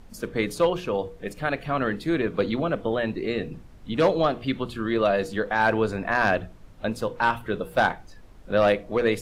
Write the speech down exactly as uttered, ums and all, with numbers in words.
it's the paid social. It's kind of counterintuitive, but you want to blend in. You don't want people to realize your ad was an ad until after the fact. They're like, where they